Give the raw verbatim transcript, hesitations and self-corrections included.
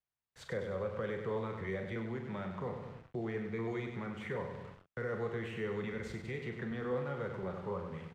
сказала политолог Венди Уитман Коп, Уинди Уитман Чоп, работающая в университете Камерона в Оклахоме.